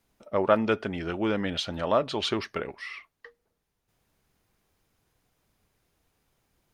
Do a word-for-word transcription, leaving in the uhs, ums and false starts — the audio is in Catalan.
Hauran de tenir degudament assenyalats els seus preus.